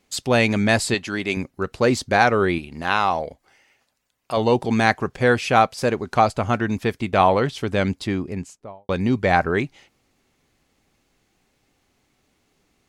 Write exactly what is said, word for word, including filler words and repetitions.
displaying a message reading, replace battery now. A local Mac repair shop said it would cost one hundred fifty dollars for them to install a new battery.